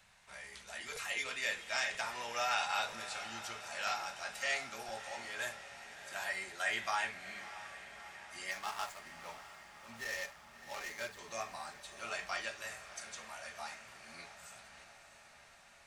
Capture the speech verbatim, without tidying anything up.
係嗱，如果睇嗰啲人梗係 download 啦嚇，咁你上 YouTube 睇啦，但係聽到我講嘢咧，就係禮拜五夜晚黑十點鐘，咁即係我哋而家做多一晚，除咗禮拜一咧，就做埋禮拜五。